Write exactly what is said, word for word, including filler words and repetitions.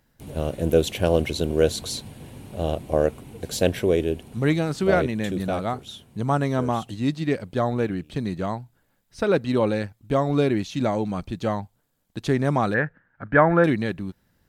Uh, and those challenges and risks uh, are accentuated. အမေရိကန်အစိုးရအနေနဲ့မြင်တာကမြန်မာနိုင်ငံမှာအရေးကြီးတဲ့အပြောင်းအလဲတွေဖြစ်နေကြောင်းဆက်လက်ပြီးတော့လည်းအပြောင်းအလဲတွေရှိလာအောင်မှာဖြစ်ကြောင်းတစ်ချိန်တည်းမှာလည်းအပြောင်းအလဲတွေနဲ့အတူ